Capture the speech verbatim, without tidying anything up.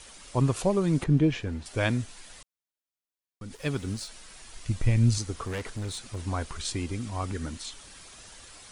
On the following conditions, then, and evidence, depends the correctness of my preceding arguments.